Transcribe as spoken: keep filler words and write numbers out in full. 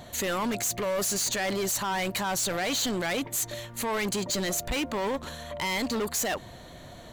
film explores Australia's high incarceration rates for Indigenous people and looks at